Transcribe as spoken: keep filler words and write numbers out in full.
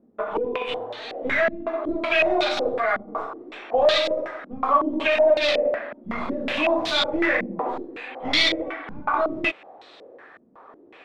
Hoje nós vamos entender que Jesus sabia que